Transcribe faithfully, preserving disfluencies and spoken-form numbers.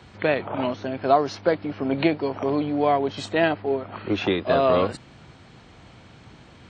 respect, you know what I'm saying? Because I respect you from the get-go for who you are, what you stand for. Appreciate that, uh, bro.